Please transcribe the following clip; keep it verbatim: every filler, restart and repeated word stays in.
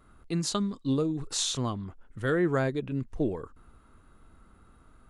in some low slum, very ragged and poor.